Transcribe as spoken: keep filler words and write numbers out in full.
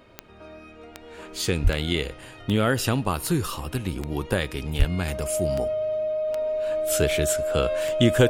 圣诞夜，女儿想把最好的礼物带给年迈的父母。此时此刻，一颗